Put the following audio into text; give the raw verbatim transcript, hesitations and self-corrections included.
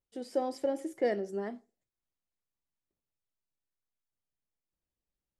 são os franciscanos, né?